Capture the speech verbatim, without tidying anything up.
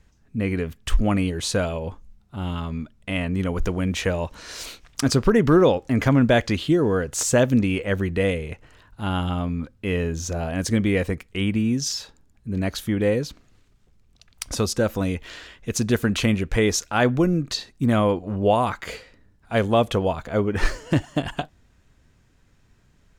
negative twenty or so. Um, and, you know, with the wind chill, it's a pretty brutal. And coming back to here where it's seventy every day, um, is, uh, and it's going to be, I think, eighties in the next few days. So it's definitely, it's a different change of pace. I wouldn't, you know, walk. I love to walk. I would,